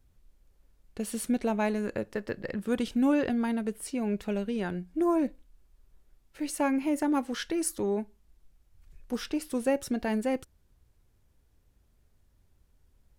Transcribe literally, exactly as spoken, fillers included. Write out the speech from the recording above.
Das ist mittlerweile, äh, d- d- würde ich null in meiner Beziehung tolerieren. Null. Würde ich sagen, hey, sag mal, wo stehst du? Wo stehst du selbst mit deinem Selbst?